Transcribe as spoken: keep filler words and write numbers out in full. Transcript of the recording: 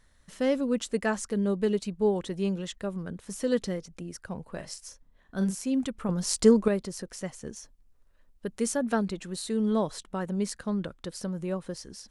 The favour which the Gascon nobility bore to the English government facilitated these conquests, and seemed to promise still greater successes. But this advantage was soon lost by the misconduct of some of the officers.